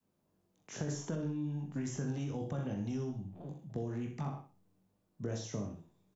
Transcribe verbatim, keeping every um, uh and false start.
Triston recently opened A New Boribap Restaurant